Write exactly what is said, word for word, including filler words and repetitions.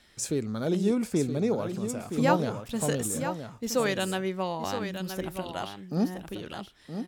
filmen eller julfilmen i år kan man säga. För ja, många precis. Ja. Vi såg ju den när vi var hos dina föräldrar mm. på julen. Mm.